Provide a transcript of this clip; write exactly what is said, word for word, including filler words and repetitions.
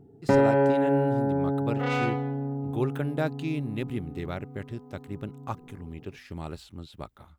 سلاطینن ہٕنٛدِ مقبرٕ چھِ گولکنڈہ کہِ نیٔبرِمہِ دیوارٕ پٮ۪ٹھٕ تقریباً اکھ کلومیٹر شمالس منٛز واقعہ۔